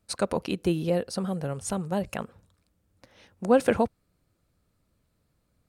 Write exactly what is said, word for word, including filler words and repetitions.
och idéer som handlar om samverkan. Vår förhoppning